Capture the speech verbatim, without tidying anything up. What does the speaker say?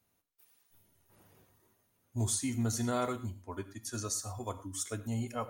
Musí v mezinárodní politice zasahovat důsledněji a účinněji.